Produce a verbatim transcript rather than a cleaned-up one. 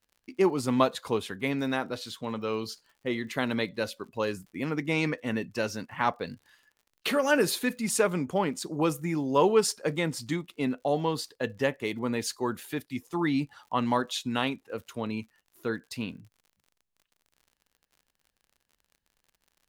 it was a much closer game than that. That's just one of those, hey, you're trying to make desperate plays at the end of the game, and it doesn't happen. Carolina's fifty-seven points was the lowest against Duke in almost a decade when they scored fifty-three on March ninth of twenty thirteen.